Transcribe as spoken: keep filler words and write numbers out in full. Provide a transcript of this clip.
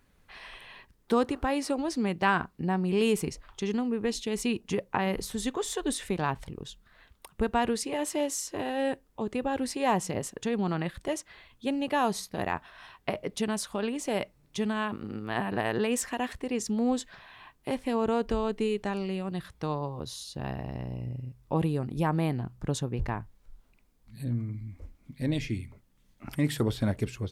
Το ότι πάεις όμως μετά να μιλήσεις, και εκείνο που είπες και εσύ, στους δικούς σου τους φιλάθλους, που παρουσίασες ε, ότι παρουσίασες, και όχι μόνο εχθές, γενικά ως τώρα, ε, και να ασχολείσαι και να ε, λέεις χαρακτηρισμούς, ε, θεωρώ το ότι ήταν λίγο εκτός ε, ορίων, για μένα προσωπικά. Δεν έχει, δεν ξέρω πώς να αρκέψω